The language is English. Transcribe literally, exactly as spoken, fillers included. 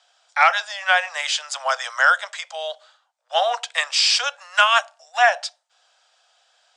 out of the United Nations and why the American people won't and should not let